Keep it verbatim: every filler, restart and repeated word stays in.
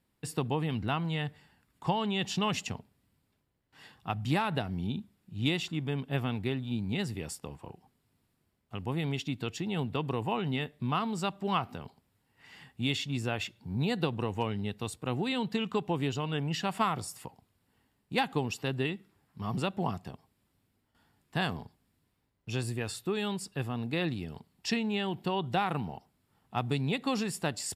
Jest to bowiem dla mnie koniecznością. A biada mi, jeśli bym Ewangelii nie zwiastował. Albowiem jeśli to czynię dobrowolnie, mam zapłatę. Jeśli zaś niedobrowolnie, to sprawuję tylko powierzone mi szafarstwo. Jakąż wtedy mam zapłatę? Tę, że zwiastując Ewangelię, czynię to darmo, aby nie korzystać z